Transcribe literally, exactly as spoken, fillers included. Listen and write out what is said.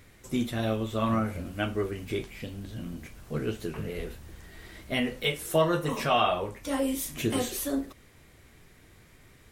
details on it, and number of injections, and what else did it have? And it followed the oh, child days to the absent.